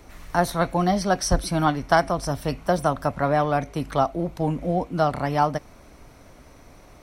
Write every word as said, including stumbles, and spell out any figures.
Es reconeix l'excepcionalitat als efectes del que preveu l'article u punt u del Reial Decret.